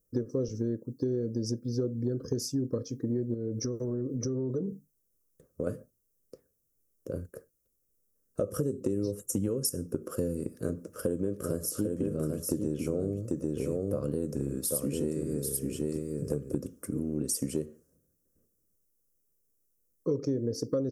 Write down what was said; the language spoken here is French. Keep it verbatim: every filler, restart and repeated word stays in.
Des fois, je vais écouter des épisodes bien précis ou particuliers de Joe, Joe Rogan. Ouais. Tac. Après, les télévisions vidéo, c'est à peu près, à peu près le même principe. Il va inviter des gens, inviter des gens, parler de sujets, de sujets, d'un peu de tous les sujets. Ok, mais c'est pas